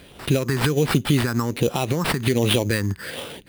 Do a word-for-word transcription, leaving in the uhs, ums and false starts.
lors des Eurocities à Nantes avant cette violence urbaine.